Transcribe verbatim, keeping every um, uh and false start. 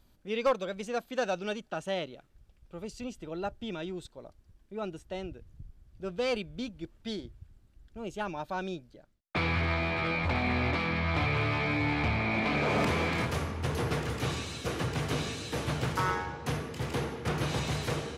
Vi ricordo che vi siete affidati ad una ditta seria, professionisti con la P maiuscola. You understand? The very big P. Noi siamo la famiglia.